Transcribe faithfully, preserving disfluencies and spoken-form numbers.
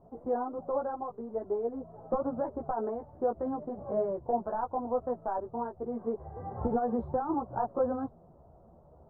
Iniciando toda a mobília dele, todos os equipamentos que eu tenho que é, comprar, como você sabe, com a crise que nós estamos, as coisas não